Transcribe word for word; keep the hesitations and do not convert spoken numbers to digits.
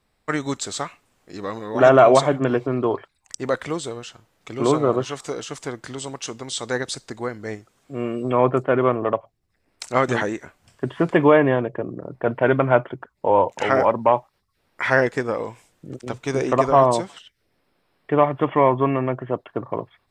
ماريو جوتس صح؟ يبقى لا واحد لا، منهم واحد صح. من الاتنين دول. يبقى كلوزا يا باشا. كلوزا يا كلوزا باشا. شفت شفت كلوزا ماتش قدام السعوديه جاب ست جوان باين. مم، هو ده تقريبا اللي رفعه. اه دي حقيقه. كانت ست جوان يعني، كان كان تقريبا هاتريك او او ح- اربعه. حاجه كده اه. طب كده ايه كده واحد بصراحه صفر. كده واحد صفر، واظن ان انا كسبت كده خلاص.